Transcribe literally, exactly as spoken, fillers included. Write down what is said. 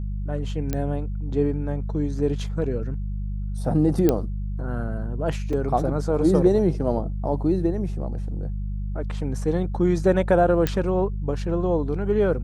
Ben şimdi hemen cebimden quizleri çıkarıyorum. Sen ne diyorsun? Ha, başlıyorum Kanka, sana soru quiz sormaya. benim işim ama. Ama quiz benim işim ama şimdi. Bak şimdi senin quizde ne kadar başarılı başarılı olduğunu biliyorum.